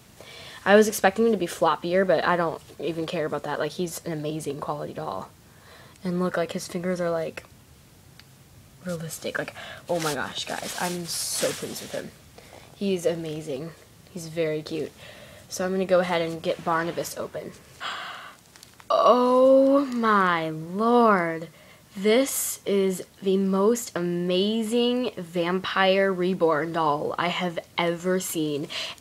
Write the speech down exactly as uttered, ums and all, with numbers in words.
I was expecting him to be floppier, but I don't even care about that. Like, he's an amazing quality doll. And look, like, his fingers are, like, realistic. Like, oh my gosh, guys. I'm so pleased with him. He's amazing. He's very cute. So I'm going to go ahead and get Barnabas open. Oh my lord. This is the most amazing Vampire Reborn doll I have ever seen.